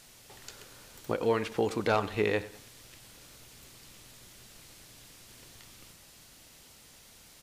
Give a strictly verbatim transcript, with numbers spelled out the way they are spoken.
my orange portal down here.